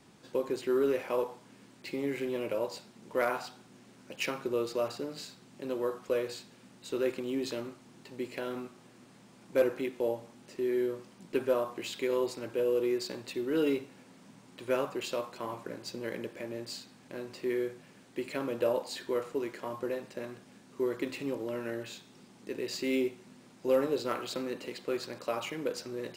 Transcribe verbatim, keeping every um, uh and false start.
The book is to really help teenagers and young adults grasp a chunk of those lessons in the workplace so they can use them to become better people, to develop their skills and abilities, and to really develop their self-confidence and their independence, and to become adults who are fully competent and who are continual learners. That they see learning is not just something that takes place in a classroom, but something that